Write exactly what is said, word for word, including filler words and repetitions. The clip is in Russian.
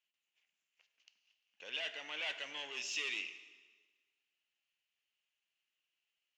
Каляка-маляка новые серии.